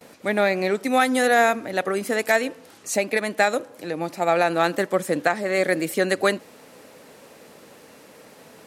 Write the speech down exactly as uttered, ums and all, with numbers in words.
Bueno, en el último año de la, en la provincia de Cádiz se ha incrementado, lo hemos estado hablando antes, el porcentaje de rendición de cuentas